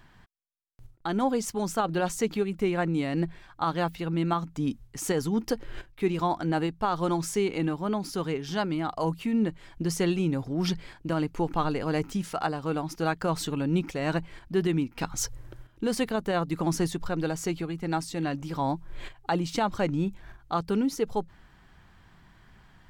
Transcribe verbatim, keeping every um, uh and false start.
Un non responsable de la sécurité iranienne a réaffirmé mardi seize août que l'Iran n'avait pas renoncé et ne renoncerait jamais à aucune de ses lignes rouges dans les pourparlers relatifs à la relance de l'accord sur le nucléaire de deux mille quinze. Le secrétaire du Conseil suprême de la sécurité nationale d'Iran, Ali Shamkhani, a tenu ses propos.